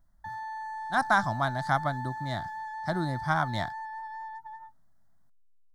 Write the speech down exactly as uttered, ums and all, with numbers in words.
หน้าตาของมันนะครับวันดุกเนี่ยถ้าดูในภาพเนี่ย